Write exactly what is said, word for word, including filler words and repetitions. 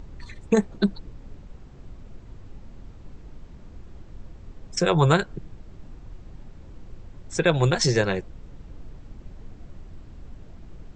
それはもうな、それはもうなしじゃない。